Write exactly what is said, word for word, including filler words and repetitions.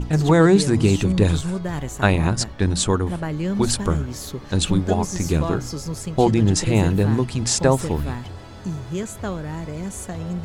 "And where is the gate of death?" I asked in a sort of whisper as we walked together, holding his hand and looking stealthily.